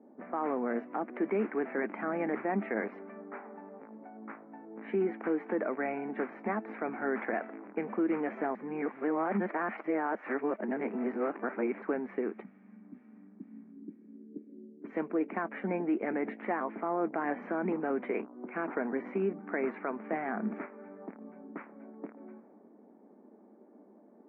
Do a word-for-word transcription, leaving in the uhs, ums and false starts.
followers up to date with her Italian adventures. She's posted a range of snaps from her trip, including a selfie near Villa Natasha in an Izzo-free swimsuit. Simply captioning the image "ciao" followed by a sun emoji, Catherine received praise from fans.